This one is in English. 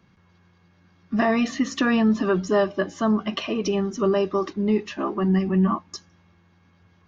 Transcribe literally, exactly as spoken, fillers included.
Various historians have observed that some Akkadians were labelled "neutral" when they were not.